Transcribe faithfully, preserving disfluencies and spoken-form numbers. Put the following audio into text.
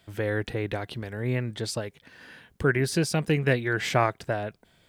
verite documentary and just like produces something that you're shocked that